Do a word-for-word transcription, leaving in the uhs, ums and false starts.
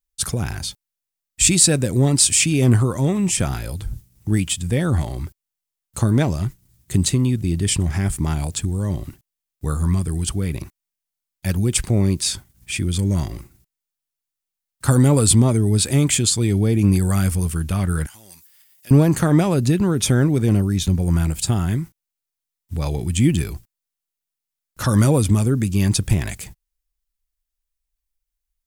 class. She said that once she and her own child reached their home, Carmela continued the additional half mile to her own, where her mother was waiting, at which point she was alone. Carmela's mother was anxiously awaiting the arrival of her daughter at home, and when Carmela didn't return within a reasonable amount of time, well, what would you do? Carmela's mother began to panic.